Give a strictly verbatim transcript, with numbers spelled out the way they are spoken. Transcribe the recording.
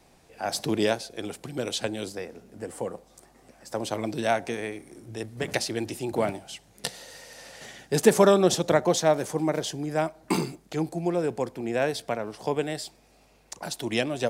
a Asturias en los primeros años del, del foro. Estamos hablando ya que de casi veinticinco años. Este foro no es otra cosa, de forma resumida, que un cúmulo de oportunidades para los jóvenes asturianos y